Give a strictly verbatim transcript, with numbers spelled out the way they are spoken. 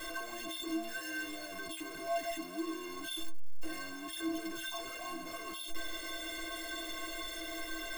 points in your area that you would like to use, and you simply just click on those.